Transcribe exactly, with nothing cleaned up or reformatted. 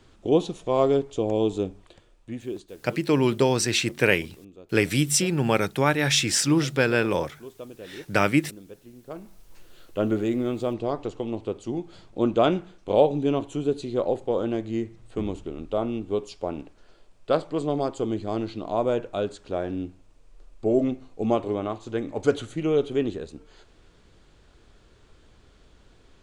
Capitolul douăzeci și trei. Leviții, numărătoarea și slujbele lor. David Dann bewegen wir uns am Tag, das kommt noch dazu. Und dann brauchen wir noch zusätzliche Aufbauenergie für Muskeln. Und dann wird es spannend. Das bloß nochmal zur mechanischen Arbeit als kleinen Bogen, um mal drüber nachzudenken, ob wir zu viel oder zu wenig essen.